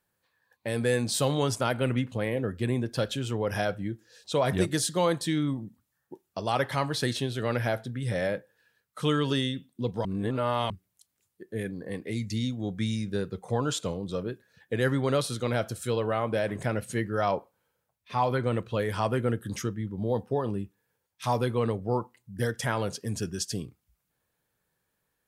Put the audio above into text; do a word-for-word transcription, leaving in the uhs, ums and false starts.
and then someone's not going to be playing or getting the touches or what have you. So I yep. think it's going to, a lot of conversations are going to have to be had. Clearly, LeBron and, um, and, and A D will be the, the cornerstones of it. And everyone else is going to have to feel around that and kind of figure out how they're going to play, how they're going to contribute, but more importantly, how they're going to work their talents into this team.